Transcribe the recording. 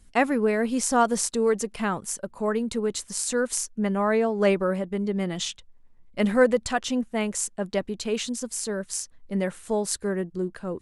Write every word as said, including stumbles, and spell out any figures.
Everywhere he saw the steward's accounts according to which the serfs' manorial labor had been diminished, and heard the touching thanks of deputations of serfs in their full-skirted blue coats.